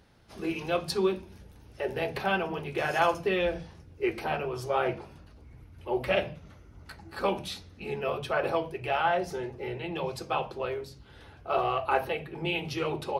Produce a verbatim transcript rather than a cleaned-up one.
leading up to it. And then kind of when you got out there, it kind of was like, okay, coach, you know, try to help the guys. And, and you know, it's about players. Uh, I think me and Joe talked